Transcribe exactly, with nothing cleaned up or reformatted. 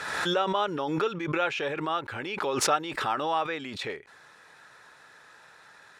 જિલ્લામાં નોંગલબિબ્રા શહેરમાં ઘણી કોલસાની ખાણો આવેલી છે.